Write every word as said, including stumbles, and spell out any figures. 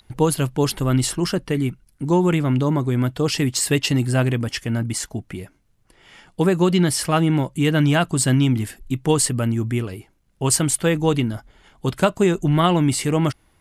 Pozdrav poštovani slušatelji, govori vam Domagoj Matošević, svećenik Zagrebačke nadbiskupije. Ove godine slavimo jedan jako zanimljiv i poseban jubilej. osamsto je godina od kako je u malom i siromašnom